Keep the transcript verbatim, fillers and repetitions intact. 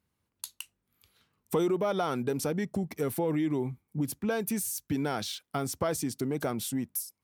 For Yoruba land, dem sabi cook efo riro with plenty spinach and spices to make am sweet.